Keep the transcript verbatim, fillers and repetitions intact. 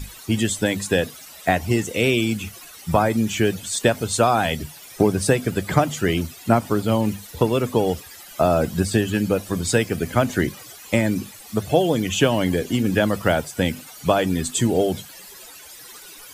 He just thinks that at his age, Biden should step aside for the sake of the country, not for his own political uh, decision, but for the sake of the country. And the polling is showing that even Democrats think Biden is too old